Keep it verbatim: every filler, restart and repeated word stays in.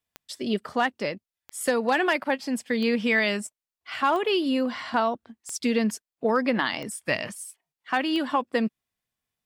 that you've collected. So one of my questions for you here is, how do you help students organize this? How do you help them